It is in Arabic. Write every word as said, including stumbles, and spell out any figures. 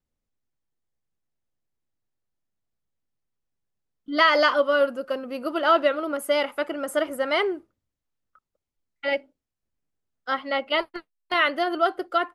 لا لا، برضو كانوا بيجيبوا الاول بيعملوا مسارح، فاكر المسارح زمان؟ احنا إحنا كان عندنا دلوقتي القاعة